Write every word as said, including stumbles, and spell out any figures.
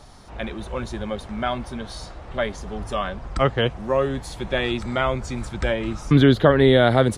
and it was honestly the most mountainous place of all time. Okay. Roads for days, mountains for days. Hamza is currently uh, having